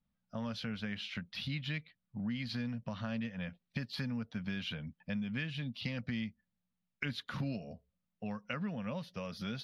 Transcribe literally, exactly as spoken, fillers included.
unless there's a strategic reason behind it and it fits in with the vision. And the vision can't be, it's cool, or everyone else does this,